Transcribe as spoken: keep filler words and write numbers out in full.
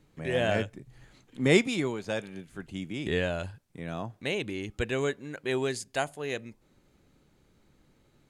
man. Yeah. It, maybe it was edited for T V. Yeah. You know? Maybe. But it was, it was definitely a